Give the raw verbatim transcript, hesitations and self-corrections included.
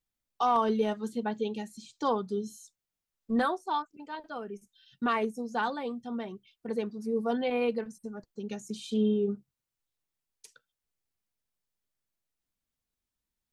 Olha, você vai ter que assistir todos. Não só os Vingadores, mas os além também. Por exemplo, Viúva Negra, você vai ter que assistir.